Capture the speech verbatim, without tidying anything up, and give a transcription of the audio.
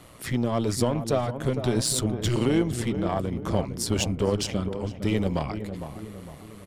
Finale Sonntag könnte es zum Dröm-Finalen kommen zwischen Deutschland und Dänemark.